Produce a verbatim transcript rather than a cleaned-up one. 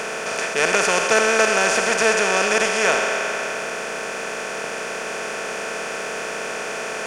എൻ്റെ സ്വത്തെല്ലാം നശിപ്പിച്ചേച്ച് വന്നിരിക്കുക.